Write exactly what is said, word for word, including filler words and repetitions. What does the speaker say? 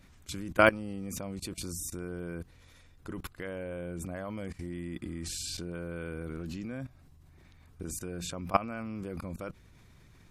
przywitani niesamowicie przez y, grupkę znajomych i, i y, rodziny z szampanem, wielką fetą.